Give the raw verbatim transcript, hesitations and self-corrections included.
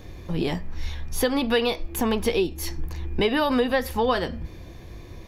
Oh yeah. Somebody bring it something to eat. Maybe we'll move us forward.